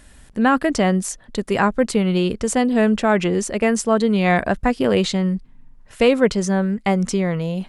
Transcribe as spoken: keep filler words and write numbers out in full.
The malcontents took the opportunity to send home charges against Laudonnière of peculation, favoritism, and tyranny.